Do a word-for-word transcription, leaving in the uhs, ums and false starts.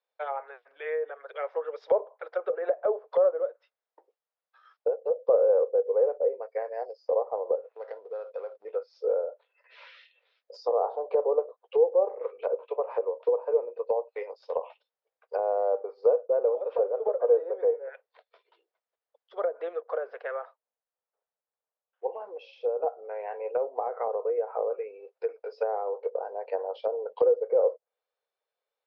يعني ليه لما تبقى فرجة بس برضه تلات آلاف ده قليلة قوي في القاهرة دلوقتي. تلات آلاف بقت قليلة في أي مكان يعني الصراحة، ما بقت في مكان ب تلات آلاف دي بس. آه، الصراحة عشان كده بقول لك أكتوبر، لا أكتوبر حلوة، أكتوبر حلوة إن أنت تقعد فيها الصراحة. آه بالذات بقى لو أنت عارف شغال في أكتوبر قد القرية إيه الذكية. من أكتوبر قد إيه من القرية الذكية بقى؟ والله مش لا ما يعني لو معاك عربية حوالي تلت ساعة وتبقى هناك، يعني عشان القرية الذكية